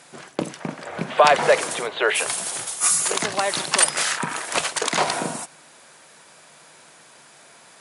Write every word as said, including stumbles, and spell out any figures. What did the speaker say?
Five seconds to insertion. Laser wires are close.